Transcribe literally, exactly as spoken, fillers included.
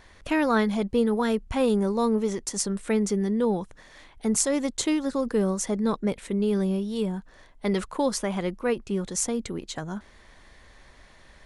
Caroline had been away paying a long visit to some friends in the north, and so the two little girls had not met for nearly a year, and of course they had a great deal to say to each other.